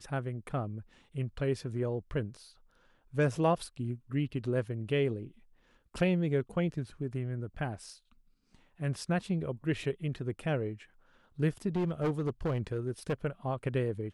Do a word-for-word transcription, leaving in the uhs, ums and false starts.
having come in place of the old prince. Veslovsky greeted Levin gaily, claiming acquaintance with him in the past, and snatching up Grisha into the carriage, lifted him over the pointer that Stepan Arkadyevitch